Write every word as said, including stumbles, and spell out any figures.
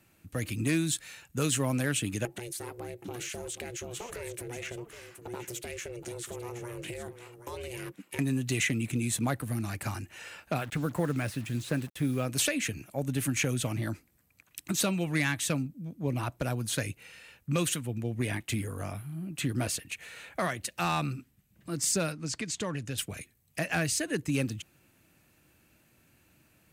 breaking news. those are on there, so you get updates that way, plus show schedules, all kinds of information about the station and things going on around here on the app. And in addition, you can use the microphone icon uh, to record a message and send it to uh, the station, all the different shows on here. And some will react, some will not, but I would say most of them will react to your uh, to your message. All right, um, let's uh, let's get started this way. I, I said at the end of